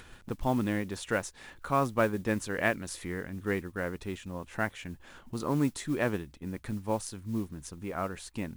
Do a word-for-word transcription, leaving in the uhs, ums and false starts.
The pulmonary distress caused by the denser atmosphere and greater gravitational attraction was only too evident in the convulsive movements of the outer skin,